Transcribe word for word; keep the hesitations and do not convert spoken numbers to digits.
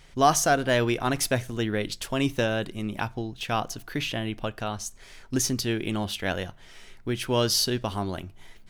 Last Saturday, we unexpectedly reached twenty-third in the Apple charts of Christianity podcasts listened to in Australia, which was super humbling.